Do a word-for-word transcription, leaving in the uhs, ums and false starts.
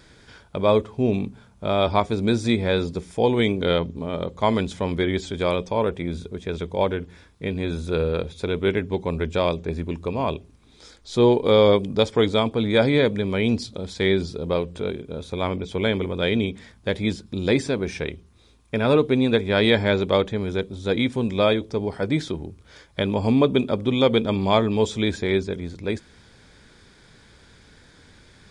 about whom uh, Hafiz Mizzi has the following uh, uh, comments from various Rijal authorities, which he has recorded in his uh, celebrated book on Rijal, Tehzibul Kamal. So, uh, thus, for example, Yahya ibn Ma'in uh, says about uh, Salam ibn Sulaym al-Madaini that he is laysa bishay. Another opinion that Yahya has about him is that Za'ifun la yuktabu hadithuhu. And Muhammad bin Abdullah bin Ammar al-Mosli says that he is laysa.